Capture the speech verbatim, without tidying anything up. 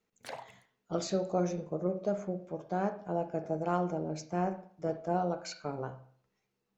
El seu cos incorrupte fou portat a la catedral de l'estat de Tlaxcala.